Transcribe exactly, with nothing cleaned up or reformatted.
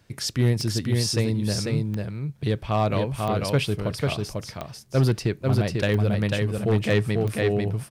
experiences, experiences that you've seen, that you've them, seen them be a part be of, a part for, of especially, for, podcasts. especially podcasts. That was a tip. That was a tip Dave that I mentioned before gave me before.